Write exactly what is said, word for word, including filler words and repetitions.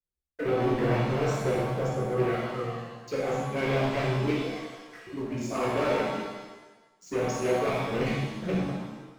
Keras dalam customer yang cerasnya yang handling lebih sabar, siap-siap lah.